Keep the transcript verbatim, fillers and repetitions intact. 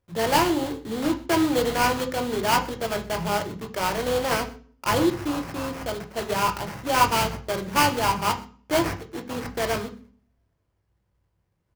दलानि नियुक्तं निर्णायकं निराकृतवन्तः इति कारणेन ऐ सी सी संस्थया अस्याः स्पर्धायाः टेस्ट् इति स्तरं